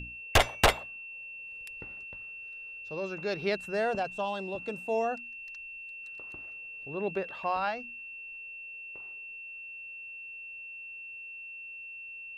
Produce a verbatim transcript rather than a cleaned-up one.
So those are good hits there. That's all I'm looking for. A little bit high.